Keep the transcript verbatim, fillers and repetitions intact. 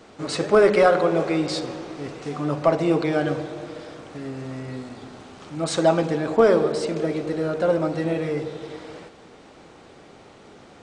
No se puede quedar con lo que hizo, este, con los partidos que ganó. Eh, no solamente en el juego, siempre hay que tratar de mantener... Eh,